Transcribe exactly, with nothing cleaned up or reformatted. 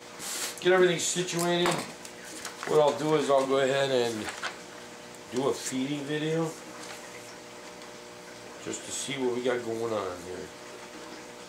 get everything situated, what I'll do is I'll go ahead and do a feeding video just to see what we got going on here.